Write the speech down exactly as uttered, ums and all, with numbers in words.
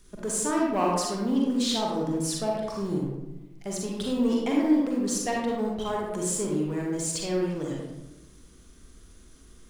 The sidewalks were neatly shoveled and swept clean, as became the eminently respectable part of the city where Miss Terry lived.